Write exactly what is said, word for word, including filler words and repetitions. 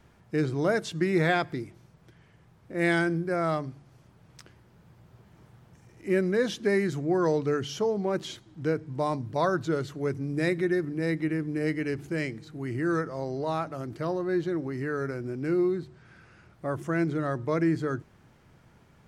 is let's be happy. And um, in this day's world, there's so much that bombards us with negative, negative, negative things. We hear it a lot on television. We hear it in the news. Our friends and our buddies are